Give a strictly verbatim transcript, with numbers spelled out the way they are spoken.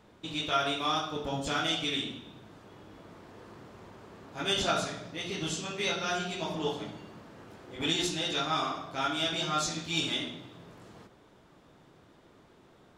की तालीमात को पहुँचाने के लिए हमेशा से, देखिए दुश्मन भी अल्लाह ही की मखलूक है। इब्लीस ने जहाँ कामयाबी हासिल की है